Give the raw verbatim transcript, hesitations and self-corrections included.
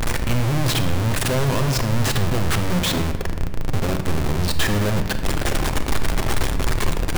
In wisdom we fell underneath the water mercy, but it was too late.